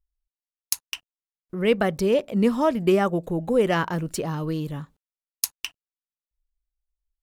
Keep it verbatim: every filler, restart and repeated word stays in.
Labour Day nĩ holiday ya gũkũngũĩra aruti a wĩra.